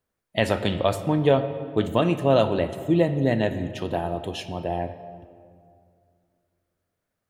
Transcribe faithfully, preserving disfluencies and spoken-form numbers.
Ez a könyv azt mondja, hogy van itt valahol egy Fülemüle nevű csodálatos madár.